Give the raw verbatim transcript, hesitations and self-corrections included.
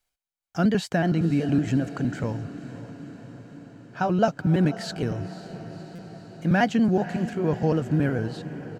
Understanding the illusion of control. How luck mimics skill. Imagine walking through a hall of mirrors